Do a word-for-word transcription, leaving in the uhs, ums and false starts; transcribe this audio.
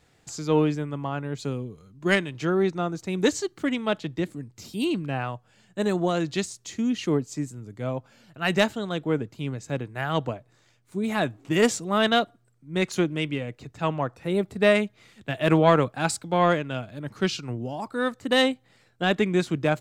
This is always in the minors, so Brandon Drury's not on this team. This is pretty much a different team now than it was just two short seasons ago. And I definitely like where the team is headed now. But if we had this lineup mixed with maybe a Ketel Marte of today, an Eduardo Escobar, and a, and a Christian Walker of today, then I think this would definitely